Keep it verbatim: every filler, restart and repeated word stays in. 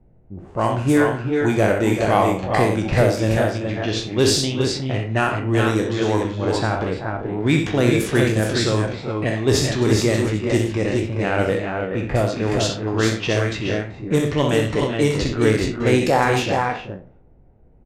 from here, from here we got a big problem, problem, okay? Because then that means you're just listening, listening and not really absorbing what is happening. Replay the freaking episode and listen to it again if you didn't get anything out of it, because there were some great gems here. Implement it, integrate it, take action.